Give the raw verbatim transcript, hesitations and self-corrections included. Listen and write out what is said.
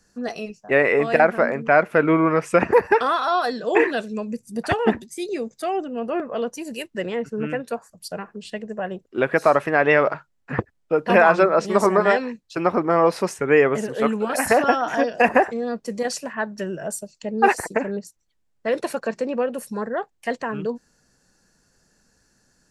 لا ينفع، يعني اه انت ينفع عارفه انت جدا. عارفه لولو نفسها. اه اه الاونر ما بت- بتقعد بتيجي وبتقعد، الموضوع بيبقى لطيف جدا يعني، في مم. المكان تحفة بصراحة، مش هكدب عليك. لو كنت تعرفين عليها بقى. عشان طبعا عشان يا ناخد منها سلام. عشان ناخد منها الوصفه السريه بس ال- مش اكتر. الوصفة آه، أنا ما بتديهاش لحد للأسف، كان نفسي كان نفسي. طب انت فكرتني برضو في مرة كلت مم. عندهم